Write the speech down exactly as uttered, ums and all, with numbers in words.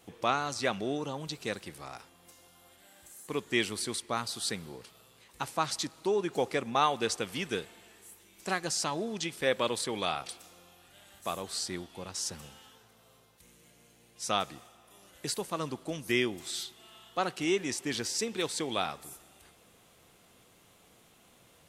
paz e amor aonde quer que vá. Proteja os seus passos, Senhor. Afaste todo e qualquer mal desta vida. Traga saúde e fé para o seu lar, para o seu coração. Sabe, estou falando com Deus, para que Ele esteja sempre ao seu lado.